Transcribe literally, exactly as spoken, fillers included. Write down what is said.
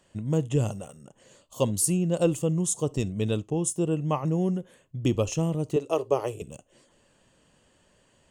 مجانا خمسين ألف نسخة من البوستر المعنون ببشارة الأربعين.